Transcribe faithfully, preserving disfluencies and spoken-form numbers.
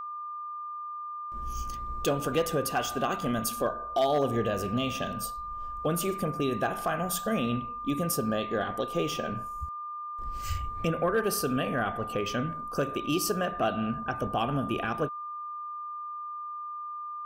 Don't forget to attach the documents for all of your designations. Once you've completed that final screen, you can submit your application. In order to submit your application, click the eSubmit button at the bottom of the application